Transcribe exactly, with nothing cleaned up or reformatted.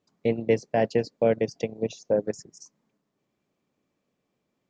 in dispatches for distinguished services.